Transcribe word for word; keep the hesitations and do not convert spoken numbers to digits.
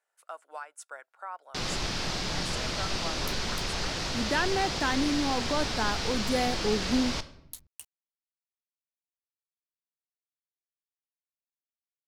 of widespread problems. Ìdá mẹ́ta nínú ọgọ́ta ó jẹ́ ogún.